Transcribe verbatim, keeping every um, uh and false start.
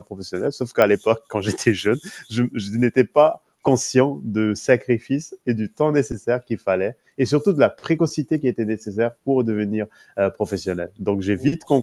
professionnel, sauf qu'à l'époque, quand j'étais jeune, je, je n'étais pas conscient du sacrifice et du temps nécessaire qu'il fallait et surtout de la précocité qui était nécessaire pour devenir euh, professionnel. Donc, j'ai vite compris